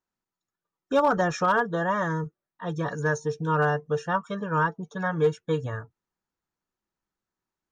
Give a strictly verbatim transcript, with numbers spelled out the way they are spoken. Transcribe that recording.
یه مادر شوهر دارم، اگه از دستش ناراحت باشم خیلی راحت میتونم بهش بگم.